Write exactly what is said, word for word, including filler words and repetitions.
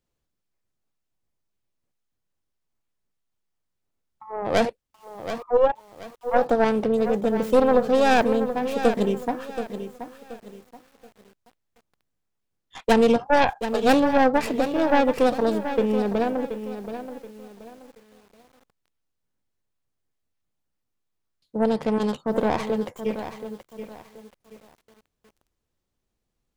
آه، هو اه طبعا جميلة جدا، بس هي الملوخية ما ينفعش تغلي، صح؟ يعني اللي هو غلوة واحدة كده وبعد كده خلاص بن- بنعمل. وانا كمان الخضرة احلى بكتير.